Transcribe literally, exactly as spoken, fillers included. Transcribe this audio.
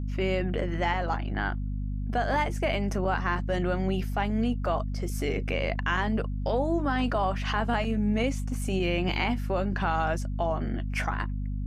confirmed their lineup. But let's get into what happened when we finally got to circuit, and oh my gosh, have I missed seeing F one cars on track.